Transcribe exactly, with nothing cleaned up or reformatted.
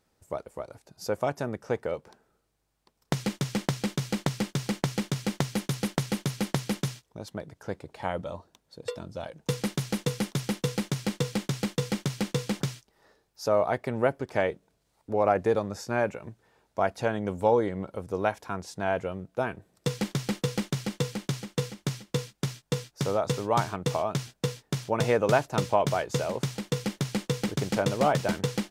right, left, right, left. So if I turn the click up, let's make the click a cowbell so it stands out. So I can replicate what I did on the snare drum by turning the volume of the left-hand snare drum down. So that's the right-hand part. If you want to hear the left-hand part by itself, we can turn the right down.